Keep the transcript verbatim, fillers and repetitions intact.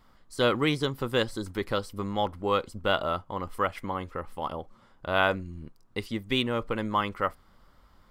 So reason for this is because the mod works better on a fresh Minecraft file. Um, if you've been opening Minecraft